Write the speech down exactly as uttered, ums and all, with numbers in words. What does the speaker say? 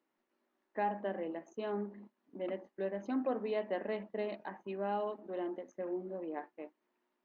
Carta-relación de la exploración por vía terrestre a Cibao durante el segundo viaje.